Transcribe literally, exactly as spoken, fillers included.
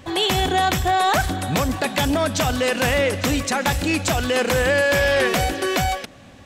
মনটা কেন চলে রে তুই ছাড়া কি চলে রে